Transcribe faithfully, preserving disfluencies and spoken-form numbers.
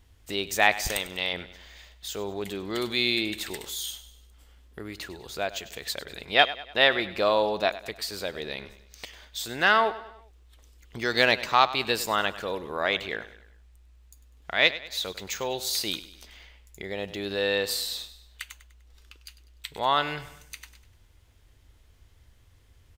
the exact same name. So we'll do Ruby tools. Ruby tools. That should fix everything. Yep, there we go. That fixes everything. So now you're going to copy this line of code right here. All right, so Control C. You're going to do this one.